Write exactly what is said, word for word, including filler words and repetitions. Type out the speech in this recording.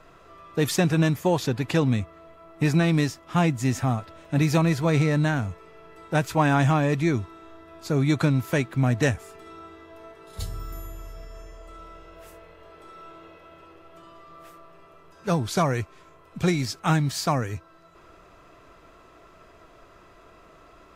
They've sent an enforcer to kill me. His name is Hides His Heart, and he's on his way here now. That's why I hired you, so you can fake my death. Oh, sorry. Please, I'm sorry.